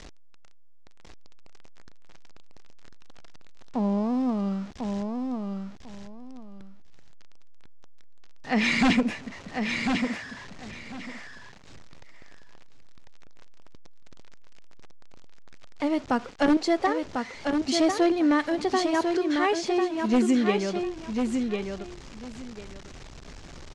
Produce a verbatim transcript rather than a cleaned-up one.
Oo, oo, oo. Evet, evet. Evet bak önceden Evet bak bir şey önceden söyleyeyim ben bir önceden şey yaptığım söyleyeyim ben her şey önceden yaptığım rezil her geliyordu. şey Rezil geliyordu. Rezil geliyordu.